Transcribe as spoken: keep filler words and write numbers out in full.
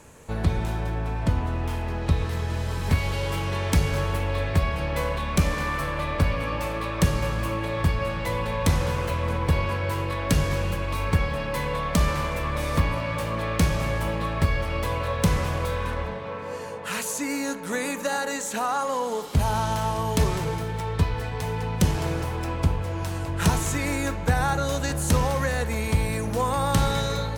Hollow of power, I see a battle that's already won.